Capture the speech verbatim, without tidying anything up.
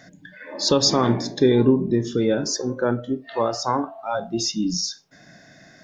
soixante T route de Feuillats, cinquante-huit, trois cents à Decize